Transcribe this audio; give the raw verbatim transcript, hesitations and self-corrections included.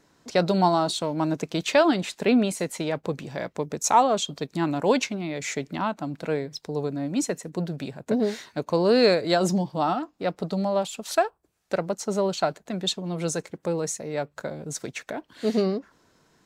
Я думала, що в мене такий челендж, три місяці я побігаю. Я пообіцяла, що до дня народження я щодня, там, три з половиною місяці буду бігати. Угу. Коли я змогла, я подумала, що все, треба це залишати. Тим більше воно вже закріпилося як звичка. Угу.